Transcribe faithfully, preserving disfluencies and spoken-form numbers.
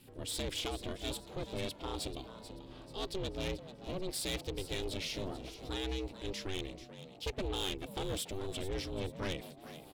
or safe shelter as quickly as possible. Ultimately, building safety begins ashore with planning and training. Keep in mind that thunderstorms are usually brief,